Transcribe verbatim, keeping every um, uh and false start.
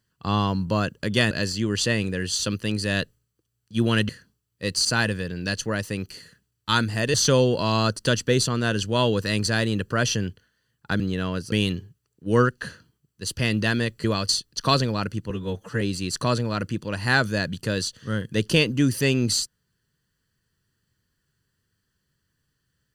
Um, but again, as you were saying, there's some things that you want to do. It's side of it, and that's where I think I'm headed. So uh, to touch base on that as well with anxiety and depression, I mean, you know, it's, I mean, work, this pandemic, well, it's, it's causing a lot of people to go crazy. It's causing a lot of people to have that because right. they can't do things